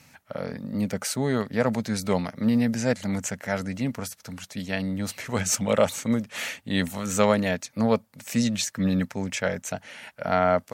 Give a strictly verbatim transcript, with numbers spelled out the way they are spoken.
не таксую, я работаю из дома. Мне не обязательно мыться каждый день, просто потому что я не успеваю саморасунуть и завонять. Ну вот физически мне не получается.